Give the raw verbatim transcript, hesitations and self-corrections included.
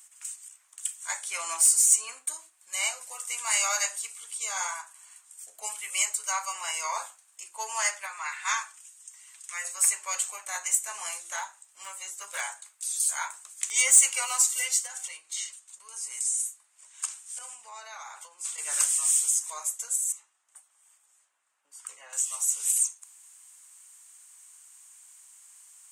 Aqui é o nosso cinto, né? Eu cortei maior aqui porque a, o comprimento dava maior. E como é para amarrar, mas você pode cortar desse tamanho, tá? Uma vez dobrado, tá? E esse aqui é o nosso filete da frente, duas vezes. Então, bora lá. Vamos pegar as nossas costas. Vamos pegar as nossas...